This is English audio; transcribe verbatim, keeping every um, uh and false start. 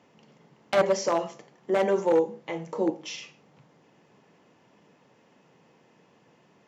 Eversoft, Lenovo and Coach